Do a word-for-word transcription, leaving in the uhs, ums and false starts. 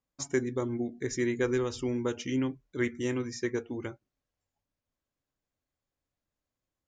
aste di bambù e si ricadeva su un bacino ripieno di segatura.